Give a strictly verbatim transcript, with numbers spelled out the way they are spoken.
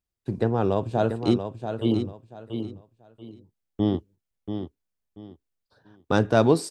في الجامعة اللي هو مش عارف ايه ايه ايه. مم. مم. ما انت بص،